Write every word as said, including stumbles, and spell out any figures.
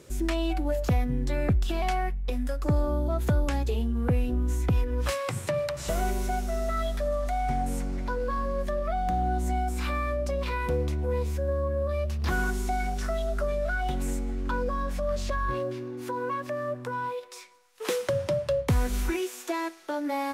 It's made with tender care in the glow of the wedding rings. Incandescent shards of light will dance among the roses, hand in hand with moonlit paths and twinkling lights. Our love will shine forever bright. Every step a man